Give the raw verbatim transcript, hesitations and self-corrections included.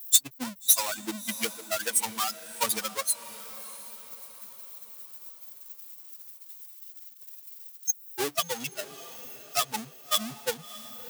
Segundo, o salário dele de veterinário já formado em pós-graduação. Pô, tá bom, hein, cara? Tá bom, tá muito bom.